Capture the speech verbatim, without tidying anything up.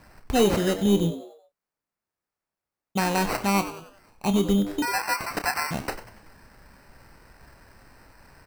Hey, favorite lady. My last novel, and he been